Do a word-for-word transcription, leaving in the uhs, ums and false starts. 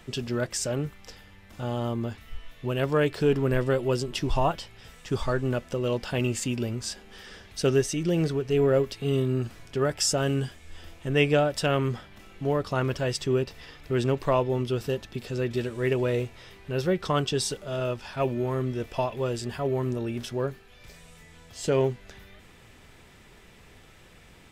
into direct sun um, whenever I could, whenever it wasn't too hot, to harden up the little tiny seedlings. So the seedlings, what they were out in direct sun, and they got um, more acclimatized to it. There was no problems with it because I did it right away, and I was very conscious of how warm the pot was and how warm the leaves were. So